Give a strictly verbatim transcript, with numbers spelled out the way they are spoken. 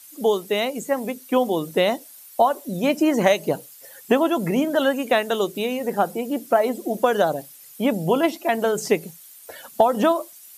बोलते हैं, इसे हम विक क्यों बोलते हैं और ये चीज है क्या। देखो जो ग्रीन कलर की कैंडल होती है ये दिखाती है कि प्राइस ऊपर जा रहा है, ये बुलिश कैंडल स्टिक है। और जो